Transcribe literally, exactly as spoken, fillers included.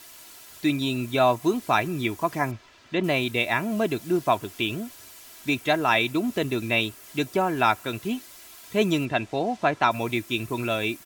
Tuy nhiên do vướng phải nhiều khó khăn, đến nay đề án mới được đưa vào thực tiễn. Việc trả lại đúng tên đường này được cho là cần thiết, thế nhưng thành phố phải tạo mọi điều kiện thuận lợi